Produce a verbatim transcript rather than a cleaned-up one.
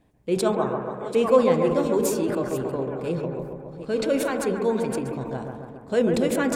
李莊話：被告人亦都好似個被告，幾好。佢推翻證供係正確㗎，佢唔推翻